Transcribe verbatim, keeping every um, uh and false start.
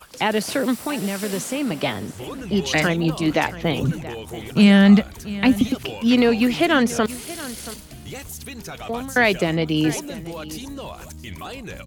At a certain point, never the same again each time you do that thing. And I think, you know, you hit on some former identities.